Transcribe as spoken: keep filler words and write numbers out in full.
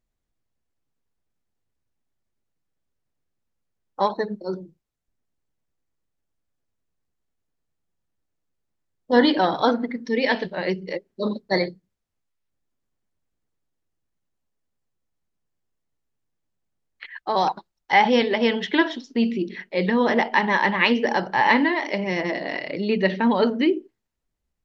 اه فهمت قصدك. طريقة، قصدك الطريقة تبقى تبقى مختلفة. اه. آه، هي هي المشكله في شخصيتي، اللي هو لا، انا انا عايزه ابقى انا الليدر، فاهمه قصدي؟